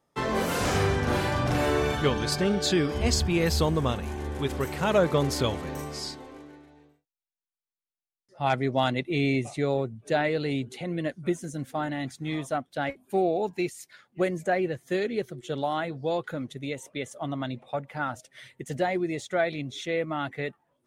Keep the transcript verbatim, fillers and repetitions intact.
You're listening to S B S On The Money with Ricardo Gonçalves. Hi everyone, it is your daily ten-minute business and finance news update for this Wednesday, the thirtieth of July. Welcome to the S B S On The Money podcast. It's a day with the Australian share market